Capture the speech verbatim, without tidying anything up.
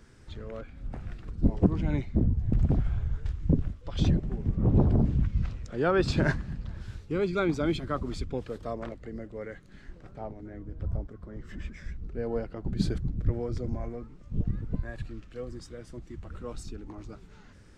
Ovaj smo okruženi, baš je cool. A ja već, ja već gledam i zamišljam kako bi se popeo tamo, na primjer gore, pa tamo negdje, pa tamo preko njih prevoja, kako bi se provozao malo nekakvim prevoznim sredstvom tipa cross ili možda